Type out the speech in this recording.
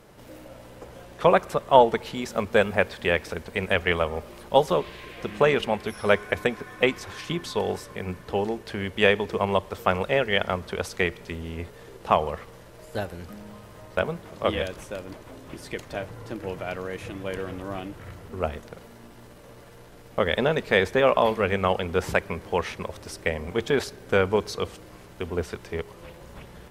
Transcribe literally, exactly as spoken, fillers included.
Collect all the keys and then head to the exit in every level. Also, the players want to collect, I think, eight sheep souls in total to be able to unlock the final area and to escape the tower. Seven. Seven? Okay. Yeah, it's seven. You skip Temple of Adoration later in the run. Right. Okay, in any case, they are already now in the second portion of this game, which is the Woods of Duplicity.